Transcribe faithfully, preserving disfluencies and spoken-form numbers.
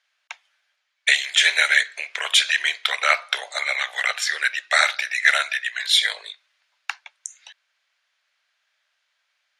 È in genere un procedimento adatto alla lavorazione di parti di grandi dimensioni.